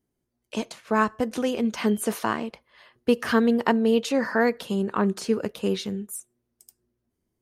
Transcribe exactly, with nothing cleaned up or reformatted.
It rapidly intensified, becoming a major hurricane on two occasions.